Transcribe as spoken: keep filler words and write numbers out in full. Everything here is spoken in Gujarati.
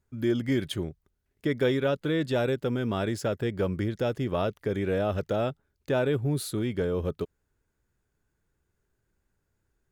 દિલગીર છું કે ગઈ રાત્રે જ્યારે તમે મારી સાથે ગંભીરતાથી વાત કરી રહ્યા હતા ત્યારે હું સૂઈ ગયો હતો.